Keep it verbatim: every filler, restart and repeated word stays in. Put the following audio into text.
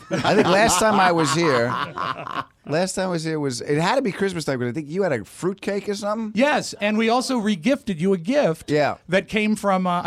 I think last time I was here, last time I was here was, it had to be Christmas time, because I think you had a fruitcake or something? Yes, and we also regifted you a gift yeah. that came from, uh,